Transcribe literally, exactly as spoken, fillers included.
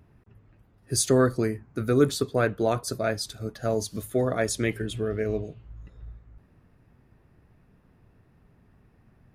Historically, the village supplied blocks of ice to hotels before ice makers were available.